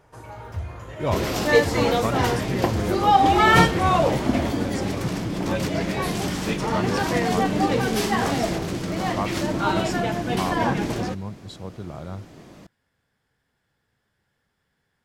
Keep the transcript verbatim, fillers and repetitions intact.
Ja. Aber Simon ist heute leider